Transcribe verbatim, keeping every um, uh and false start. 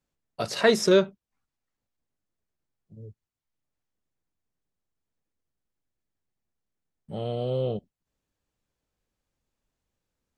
아, 차 있어요? 어,